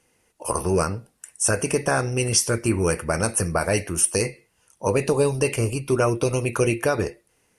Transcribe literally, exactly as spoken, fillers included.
Orduan, zatiketa administratiboek banatzen bagaituzte, hobeto geundeke egitura autonomikorik gabe?